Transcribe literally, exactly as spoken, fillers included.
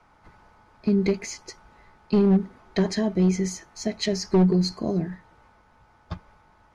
Indexed in databases such as Google Scholar.